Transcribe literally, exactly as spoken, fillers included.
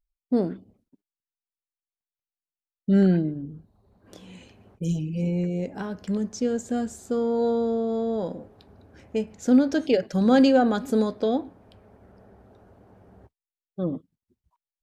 うん。うん。ええ、あ、気持ちよさそう。え、その時は泊まりは松本？うん。